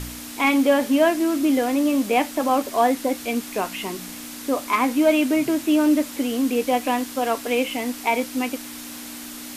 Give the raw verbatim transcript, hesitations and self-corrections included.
and uh, here we would be learning in depth about all such instructions. So as you are able to see on the screen, data transfer operations, arithmetic